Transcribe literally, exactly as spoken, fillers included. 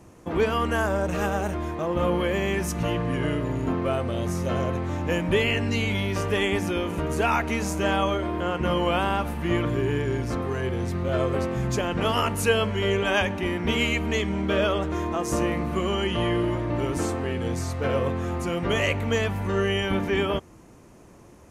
Will not hide, I'll always keep you by my side. And in these days of darkest hour, I know I feel His greatest powers shine onto me like an evening bell. I'll sing for you the sweetest spell to make me free and feel